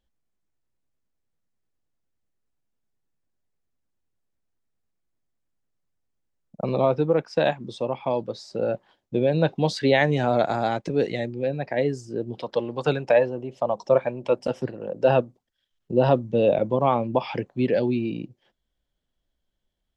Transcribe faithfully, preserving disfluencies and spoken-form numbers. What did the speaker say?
انا لو هعتبرك سائح بصراحة، بس آه، بما انك مصري يعني ه- هعتبر يعني بما انك عايز المتطلبات اللي انت عايزها دي، فانا اقترح ان انت تسافر دهب. دهب عبارة عن بحر كبير قوي.